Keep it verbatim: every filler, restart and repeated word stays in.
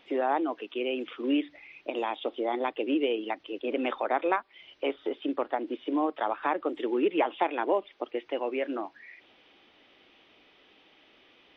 ciudadano que quiere influir en la sociedad en la que vive y la que quiere mejorarla, es, es importantísimo trabajar, contribuir y alzar la voz, porque este gobierno